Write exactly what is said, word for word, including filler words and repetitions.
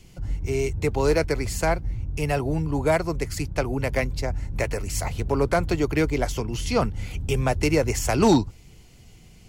eh, de poder aterrizar en algún lugar donde exista alguna cancha de aterrizaje. Por lo tanto, yo creo que la solución en materia de salud